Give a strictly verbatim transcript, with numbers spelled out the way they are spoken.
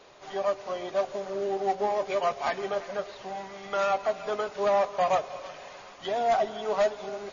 وإذا القبور بعثرت علمت نفس ما قدمت وأخرت. يا أيها الإنسان